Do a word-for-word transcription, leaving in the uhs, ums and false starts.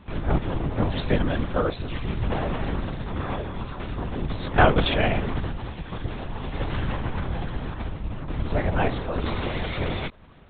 to see him in person. It's kind of a shame. It's like a nice place to be.